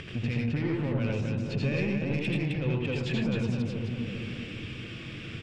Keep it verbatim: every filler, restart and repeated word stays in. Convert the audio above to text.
containing three or four medicines. Today, H A V pill with just two medicines.